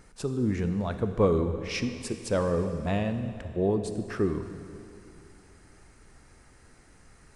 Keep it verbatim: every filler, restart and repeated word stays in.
Its illusion, like a bow, shoots its arrow, man, towards the true.